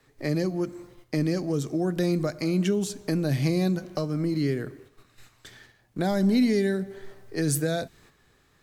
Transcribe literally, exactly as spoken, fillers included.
and it would and it was ordained by angels in the hand of a mediator. Now a mediator is that